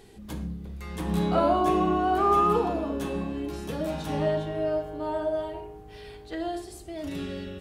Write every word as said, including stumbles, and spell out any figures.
Oh, it's the treasure of my life, just to spend it.